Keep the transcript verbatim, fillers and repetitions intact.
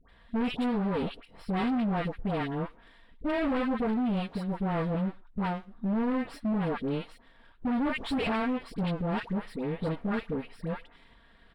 Rachel awake, swinging by the piano, peered over the leaves of the volume of Moore's Melodies, from which the artist in black mixers and white script